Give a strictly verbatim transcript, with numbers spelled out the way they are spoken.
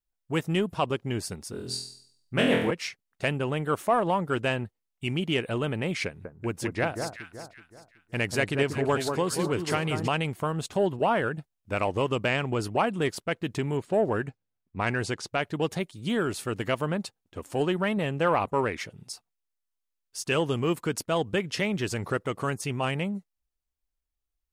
with new public nuisances, many of which tend to linger far longer than immediate elimination would suggest. An executive who works closely with Chinese mining firms told Wired that although the ban was widely expected to move forward, miners expect it will take years for the government to fully rein in their operations. Still, the move could spell big changes in cryptocurrency mining.